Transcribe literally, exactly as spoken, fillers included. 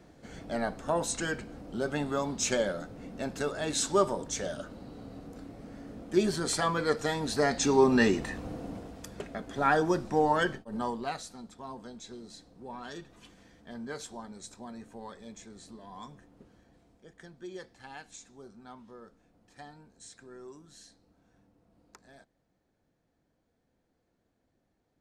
an upholstered living room chair into a swivel chair. These are some of the things that you will need. A plywood board, no less than twelve inches wide, and this one is twenty-four inches long. It can be attached with number ten screws.